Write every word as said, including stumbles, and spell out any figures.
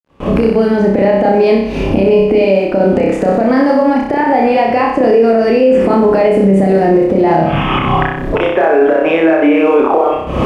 ¿Qué podemos esperar también en este contexto? Fernando, ¿cómo estás? Daniela Castro, Diego Rodríguez y Juan Bucarese te saludan de este lado. ¿Qué tal, Daniela, Diego y Juan?